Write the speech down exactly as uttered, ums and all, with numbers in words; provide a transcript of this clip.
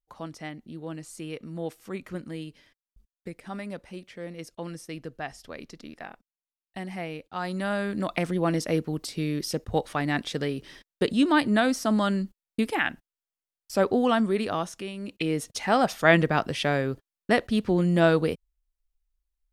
content. You want to see it more frequently. Becoming a patron is honestly the best way to do that. And hey, I know not everyone is able to support financially, but you might know someone who can. So all I'm really asking is tell a friend about the show. Let people know we're